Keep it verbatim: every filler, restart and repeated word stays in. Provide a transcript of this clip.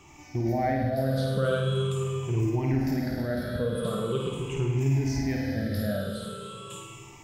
The wide horn spread and a wonderfully correct profile. Look at the tremendous hip that it has.